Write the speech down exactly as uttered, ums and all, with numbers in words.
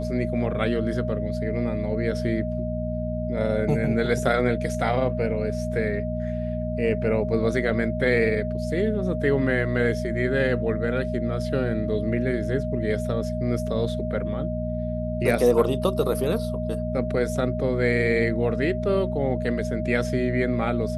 no sé ni cómo rayos le hice para conseguir una novia así uh, en, en el estado en el que estaba, pero este, eh, pero pues básicamente, pues sí, o sea, te digo, me, me decidí de volver al gimnasio en dos mil dieciséis porque ya estaba así en un estado súper mal. ¿De qué, de gordito te refieres o qué? Pues tanto de gordito como que me sentía así bien mal, o sea,